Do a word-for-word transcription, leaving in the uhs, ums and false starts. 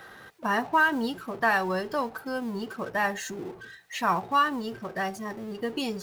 白花米口袋为豆科米口袋属少花米口袋下的一个变